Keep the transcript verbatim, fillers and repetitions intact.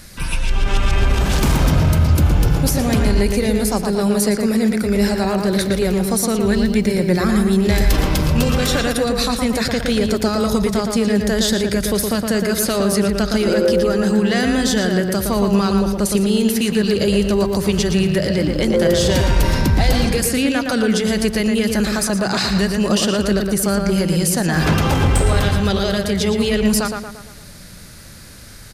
مستمعينا الكرام، يسعد الله مساكم. اهلا بكم الى هذا العرض الاخباري المفصل، والبدايه بالعناوين. مباشرة أبحاث تحقيقية تتعلق بتعطيل إنتاج شركة فوسفات جفصة. وزير الطاقة يؤكد أنه لا مجال للتفاوض مع المختصمين في ظل أي توقف جديد للإنتاج. الجسرين أقل الجهات تنمية حسب أحدث مؤشرات الاقتصاد لهذه السنة. ورغم الغارات الجوية المساعدة